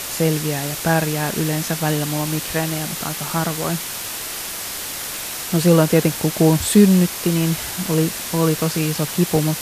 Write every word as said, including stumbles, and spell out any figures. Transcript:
selviää ja pärjää yleensä. Välillä mulla on migreenejä, mutta aika harvoin. No silloin tietenkin kun synnytti, niin oli, oli tosi iso kipu, mutta